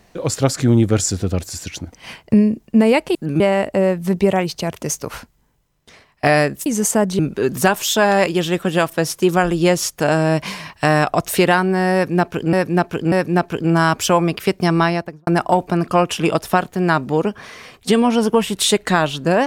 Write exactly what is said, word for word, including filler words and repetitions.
Ostrawski Uniwersytet Artystyczny. Na jakiej wybieraliście artystów? W zasadzie zawsze, jeżeli chodzi o festiwal, jest e, e, otwierany na, na, na, na przełomie kwietnia, maja tak zwany open call, czyli otwarty nabór, gdzie może zgłosić się każdy.